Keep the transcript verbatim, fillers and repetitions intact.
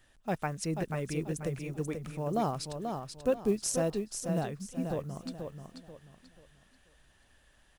I fancied that maybe it was thinking of the week before last, but Boots said no, he thought not.